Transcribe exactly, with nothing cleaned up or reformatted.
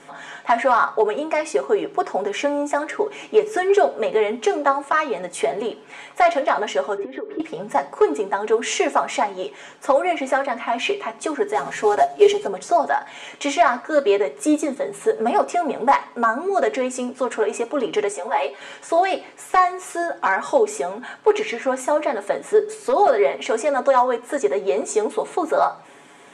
他说啊，我们应该学会与不同的声音相处，也尊重每个人正当发言的权利。在成长的时候接受批评，在困境当中释放善意。从认识肖战开始，他就是这样说的，也是这么做的。只是啊，个别的激进粉丝没有听明白，盲目的追星，做出了一些不理智的行为。所谓三思而后行，不只是说肖战的粉丝，所有的人首先呢都要为自己的言行所负责。